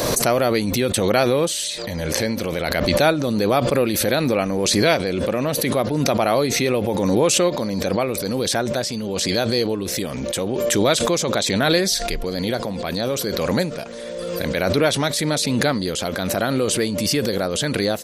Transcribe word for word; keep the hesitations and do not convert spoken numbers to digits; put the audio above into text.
Hasta ahora veintiocho grados en el centro de la capital, donde va proliferando la nubosidad. El pronóstico apunta para hoy cielo poco nuboso, con intervalos de nubes altas y nubosidad de evolución. Chubascos ocasionales que pueden ir acompañados de tormenta. Temperaturas máximas sin cambios, alcanzarán los veintisiete grados en Riad